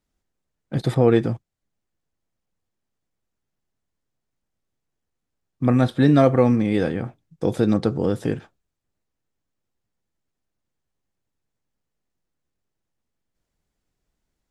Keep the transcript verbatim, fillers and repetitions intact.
¿Es tu favorito? Banana Split no lo probé en mi vida yo. Entonces no te puedo decir.